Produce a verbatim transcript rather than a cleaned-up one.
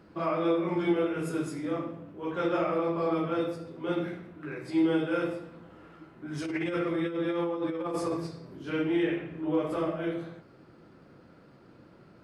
على الأنظمة الأساسية وكذا على طلبات منح الاعتمادات للجمعيات الرياضية ودراسة جميع الوثائق